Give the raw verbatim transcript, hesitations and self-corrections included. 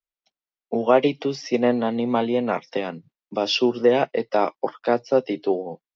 Ugaritu ziren animalien artean, basurdea eta orkatza ditugu.